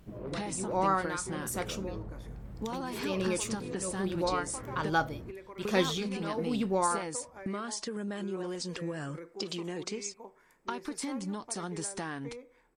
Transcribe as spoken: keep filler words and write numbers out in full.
Whether you are or not homosexual, well, I standing your truth, you know who you are. I love it. Because you know who you are. Says, Master Emmanuel isn't well. Did you notice? I pretend not to understand.